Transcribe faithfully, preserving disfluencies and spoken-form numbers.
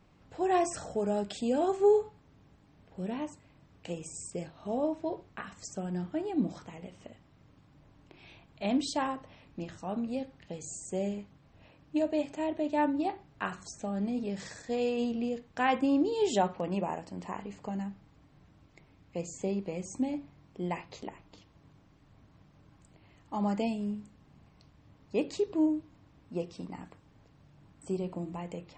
پر از خوراکی‌ها و پر از قصه ها و افسانه های مختلفه. امشب میخوام یه قصه یا بهتر بگم یه افسانه خیلی قدیمی ژاپنی براتون تعریف کنم. قصه‌ای به اسم لک لک. آماده این؟ یکی بود، یکی نبود. زیر گنبد